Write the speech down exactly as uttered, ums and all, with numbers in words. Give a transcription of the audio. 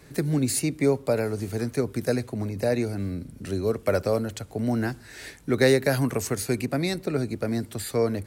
Este municipio, para los diferentes hospitales comunitarios, en rigor para todas nuestras comunas, lo que hay acá es un refuerzo de equipamientos. Los equipamientos son